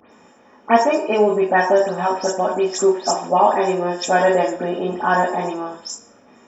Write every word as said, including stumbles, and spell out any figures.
I think it would be better to help support these groups of wild animals rather than bring in other animals.